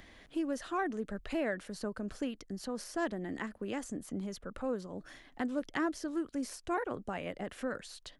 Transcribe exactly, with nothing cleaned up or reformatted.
He was hardly prepared for so complete and so sudden an acquiescence in his proposal, and looked absolutely startled by it at first.